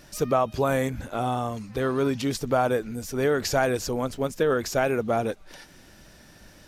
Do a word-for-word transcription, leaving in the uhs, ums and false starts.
It's about playing. Um, they were really juiced about it, and so they were excited. So once once they were excited about it,